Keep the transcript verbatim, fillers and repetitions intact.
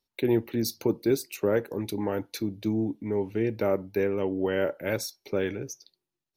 Can you please put this track onto my To Do Novedad Delaware-S playlist?